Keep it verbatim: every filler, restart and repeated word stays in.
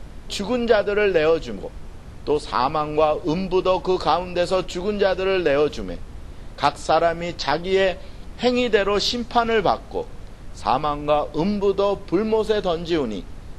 죽은 자들을 내어주고 또 사망과 음부도 그 가운데서 죽은 자들을 내어주매 각 사람이 자기의 행위대로 심판을 받고 사망과 음부도 불못에 던지우니